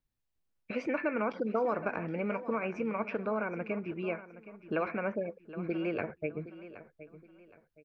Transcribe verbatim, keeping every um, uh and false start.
بحيث ان احنا ما نقعدش ندور بقى، من ما نكون عايزين ما نقعدش ندور على مكان بيبيع، لو احنا مثلا بالليل او حاجه.